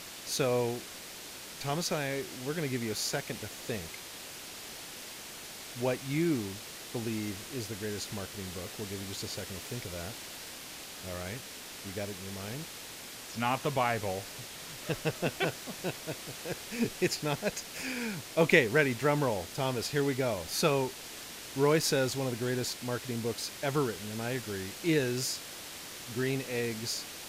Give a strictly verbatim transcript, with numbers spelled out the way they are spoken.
So, Thomas and I, we're going to give you a second to think what you believe is the greatest marketing book. We'll give you just a second to think of that. All right? You got it in your mind? It's not the Bible. It's not? Okay, ready, drum roll. Thomas, here we go. So, Roy says one of the greatest marketing books ever written, and I agree, is Green Eggs